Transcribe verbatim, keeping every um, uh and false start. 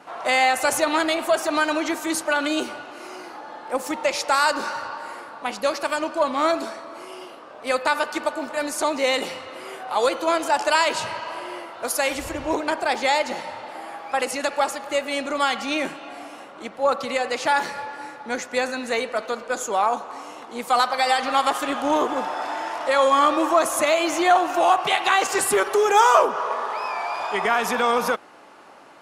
É, essa semana aí foi uma semana muito difícil para mim. Eu fui testado, mas Deus estava no comando e eu estava aqui para cumprir a missão dele. Há oito anos atrás, eu saí de Friburgo na tragédia, parecida com essa que teve em Brumadinho. E, pô, queria deixar meus pêsames aí para todo o pessoal e falar pra galera de Nova Friburgo: eu amo vocês e eu vou pegar esse cinturão! You guys, you know,